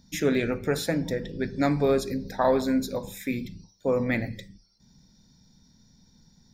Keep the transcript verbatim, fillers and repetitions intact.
usually represented with numbers in thousands of feet per minute.